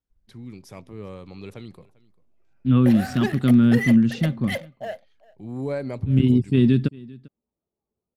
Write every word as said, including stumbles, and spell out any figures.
tout, donc c'est un peu euh, membre de la famille, quoi. Oh oui, c'est un peu comme, euh, comme le chien, quoi. Ouais, mais un peu plus Mais gros, il du fait coup. deux temps.